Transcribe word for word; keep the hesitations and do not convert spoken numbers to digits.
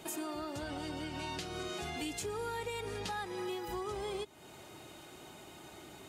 rồi, vì Chúa đến ban niềm vui.